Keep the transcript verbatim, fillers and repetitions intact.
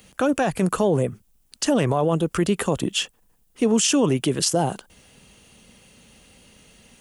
Go back and call him. Tell him I want a pretty cottage. He will surely give us that.